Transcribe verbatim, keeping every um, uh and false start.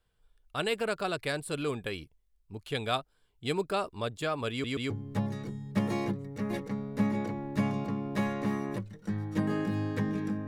అనేక రకాల క్యాన్సర్లు ఉంటాయి, ముఖ్యంగా ఎముక, మజ్జ మరియు